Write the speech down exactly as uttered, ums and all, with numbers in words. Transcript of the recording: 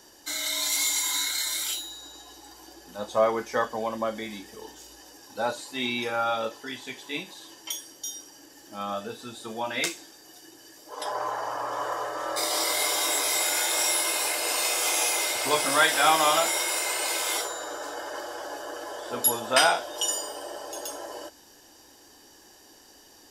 That's how I would sharpen one of my B D tools. That's the uh, three sixteenths. Uh, this is the one eighth. Just looking right down on it. Simple as that.